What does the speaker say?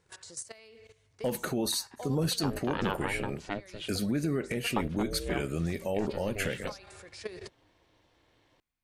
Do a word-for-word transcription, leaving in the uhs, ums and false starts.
to say. Of course, the most important question is whether it actually works better than the old eye tracker.